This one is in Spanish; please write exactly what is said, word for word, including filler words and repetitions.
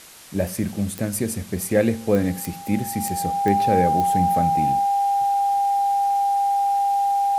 Las circunstancias especiales pueden existir si se sospecha de abuso infantil.